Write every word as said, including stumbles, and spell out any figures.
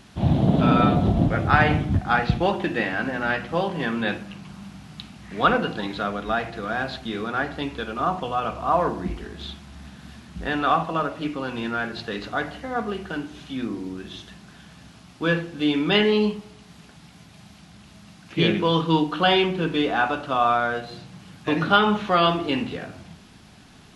Uh, but I, I spoke to Dan, and I told him that one of the things I would like to ask you, and I think that an awful lot of our readers and an awful lot of people in the United States are terribly confused with the many people who claim to be avatars, who come from India.